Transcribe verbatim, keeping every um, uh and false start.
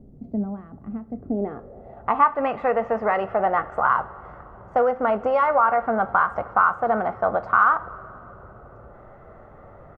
in the lab. I have to clean up. I have to make sure this is ready for the next lab. So with my D I water from the plastic faucet, I'm going to fill the top.